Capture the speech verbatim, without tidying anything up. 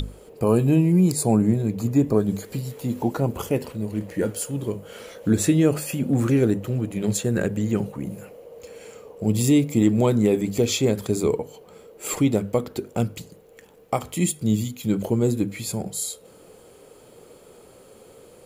Par une nuit sans lune, guidé par une cupidité qu'aucun prêtre n'aurait pu absoudre, le Seigneur fit ouvrir les tombes d'une ancienne abbaye en ruine. On disait que les moines y avaient caché un trésor, fruit d'un pacte impie. Artus n'y vit qu'une promesse de puissance.